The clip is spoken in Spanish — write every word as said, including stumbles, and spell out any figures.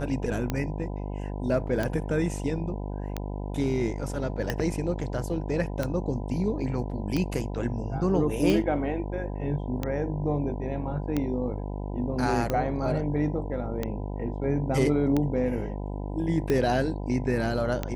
literalmente, la pelada te está diciendo que, o sea, la pelada está diciendo que está soltera estando contigo y lo publica y todo el mundo lo, lo ve. Públicamente en su red donde tiene más seguidores y donde claro, caen más claro. hembritos que la ven. Eso es dándole eh, luz verde. Literal, literal. Ahora